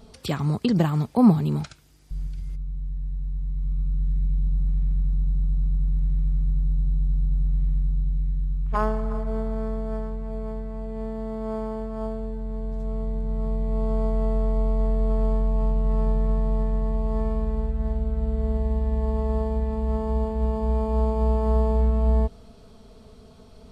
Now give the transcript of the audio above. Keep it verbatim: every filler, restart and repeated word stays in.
ascoltiamo il brano omonimo.